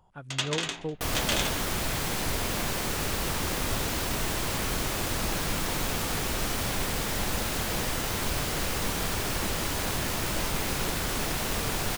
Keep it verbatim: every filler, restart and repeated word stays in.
I have no hope.